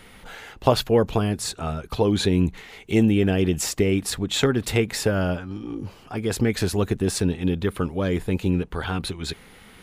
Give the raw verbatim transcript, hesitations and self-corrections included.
plus four plants uh, closing in the United States, which sort of takes, uh, I guess, makes us look at this in a, in a different way, thinking that perhaps it was